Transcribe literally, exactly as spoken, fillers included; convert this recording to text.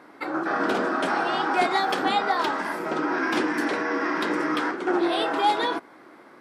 Hey, get up, fellas. Hey, get up.